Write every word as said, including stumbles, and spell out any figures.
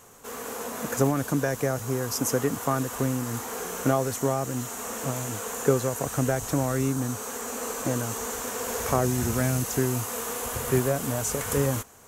because I want to come back out here since I didn't find the queen, and when all this robin um, goes off, I'll come back tomorrow evening and uh, power root around through through that mess up there.